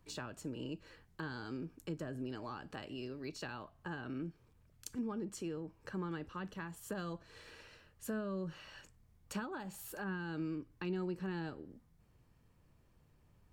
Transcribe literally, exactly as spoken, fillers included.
out to me. Um, it does mean a lot that you reached out um, and wanted to come on my podcast. So, so tell us, um, I know we kind of